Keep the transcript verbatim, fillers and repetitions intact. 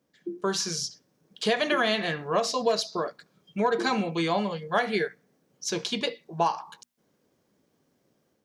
versus Kevin Durant and Russell Westbrook. More to come will be only right here, so keep it locked.